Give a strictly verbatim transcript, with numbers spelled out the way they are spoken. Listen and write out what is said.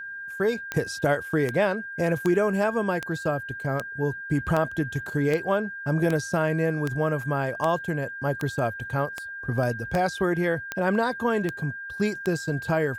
free, hit start free again. And if we don't have a Microsoft account, we'll be prompted to create one. I'm going to sign in with one of my alternate Microsoft accounts, provide the password here, and I'm not going to complete this entire